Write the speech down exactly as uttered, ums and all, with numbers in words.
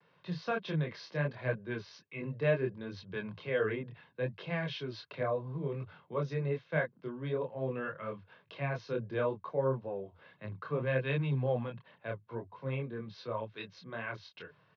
To such an extent had this indebtedness been carried that Cassius Calhoun was in effect the real owner of Casa del Corvo and could at any moment have proclaimed himself its master.